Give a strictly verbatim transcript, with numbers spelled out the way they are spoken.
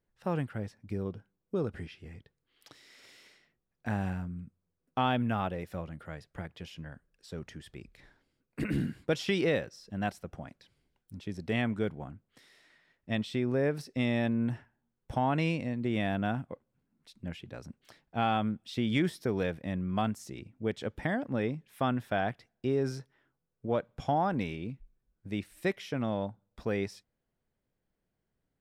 Feldenkrais Guild will appreciate. Um, I'm not a Feldenkrais practitioner, so to speak. But she is, and that's the point. And she's a damn good one. And she lives in Pawnee, Indiana. No, she doesn't. Um, she used to live in Muncie, which apparently, fun fact, is what Pawnee, the fictional place